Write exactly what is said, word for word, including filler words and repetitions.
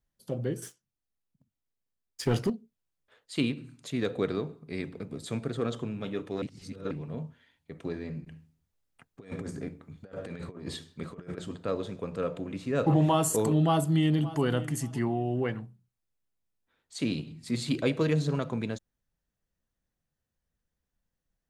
tal vez, ¿cierto? Sí, sí, de acuerdo. Eh, pues son personas con un mayor poder adquisitivo, ¿no? Que pueden, pueden pues, eh, darte mejores, mejores resultados en cuanto a la publicidad. Como más, como O, más bien el poder adquisitivo bueno. sí, sí, sí, ahí podrías hacer una combinación